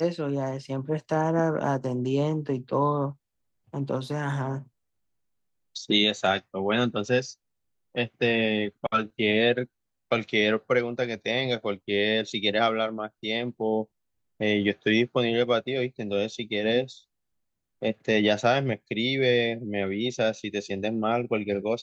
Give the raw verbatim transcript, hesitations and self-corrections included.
eso, ya de siempre estar a- atendiendo y todo. Entonces, ajá. Sí, exacto. Bueno, entonces, este, cualquier, cualquier pregunta que tengas, cualquier, si quieres hablar más tiempo, eh, yo estoy disponible para ti, ¿oíste? Entonces, si quieres, este, ya sabes, me escribes, me avisas, si te sientes mal, cualquier cosa.